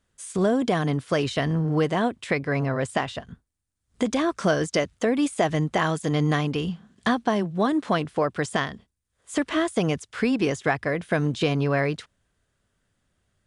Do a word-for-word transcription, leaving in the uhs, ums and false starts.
slow down inflation without triggering a recession. The Dow closed at thirty-seven thousand ninety, up by one point four percent, surpassing its previous record from January